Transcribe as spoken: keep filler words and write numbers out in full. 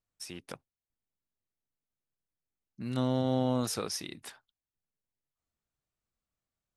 Cito. No, Sosito.